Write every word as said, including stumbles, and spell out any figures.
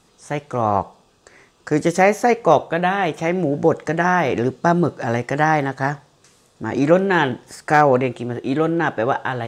ไส้กรอกคือจะใช้ไส้กรอกก็ได้ใช้หมูบดก็ได้หรือปลาหมึกอะไรก็ได้นะคะมาอีโรนนาสเกาเรียนกินมาอีโรนนาแปลว่าอะไร